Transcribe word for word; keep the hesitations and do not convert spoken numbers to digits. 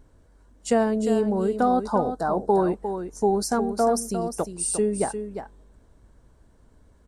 仗義每多屠狗輩，負心多是讀書人